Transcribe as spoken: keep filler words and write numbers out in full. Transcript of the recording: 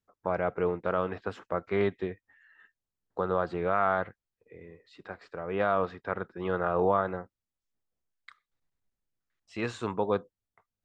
para preguntar a dónde está su paquete, cuándo va a llegar, eh, si está extraviado, si está retenido en la aduana. Si eso es un poco